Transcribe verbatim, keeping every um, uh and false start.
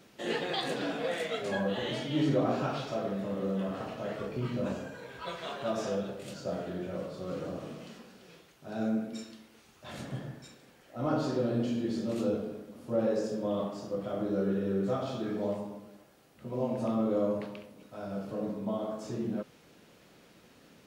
Or it's usually got a hashtag in front of them, or a hashtag for Pito. That's a, a stag do joke, sorry about that. Um, I'm actually going to introduce another phrase to Mark's vocabulary here. It's actually one from a long time ago, uh, from Mark T.